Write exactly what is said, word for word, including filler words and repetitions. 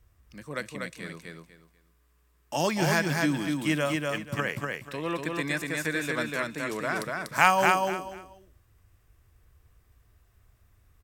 Mejor aquí me quedo. All you had to do was get up and pray. Todo lo que tenías que hacer es levantarte y orar. How